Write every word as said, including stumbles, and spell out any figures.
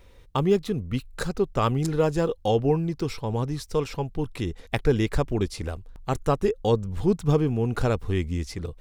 আমি একজন বিখ্যাত তামিল রাজার অবর্ণিত সমাধিস্থল সম্পর্কে একটা লেখা পড়েছিলাম আর তাতে অদ্ভুতভাবে মন খারাপ হয়ে গিয়েছিল।